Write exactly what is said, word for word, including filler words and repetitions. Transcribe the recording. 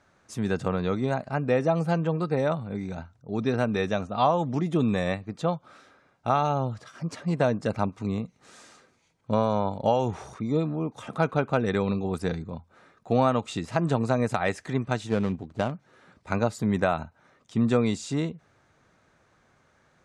있습니다. 저는 여기 한 네 장 산 정도 돼요. 여기가 오대산 네 장 산. 아우 물이 좋네. 그쵸? 아우 한창이다 진짜 단풍이. 어, 어우 이거 물 콸콸콸콸 내려오는 거 보세요 이거. 공한옥 씨 산 정상에서 아이스크림 파시려는 복장 반갑습니다. 김정희 씨